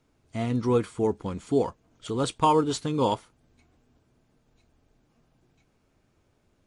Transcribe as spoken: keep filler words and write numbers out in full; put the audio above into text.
Android four point four. So let's power this thing off.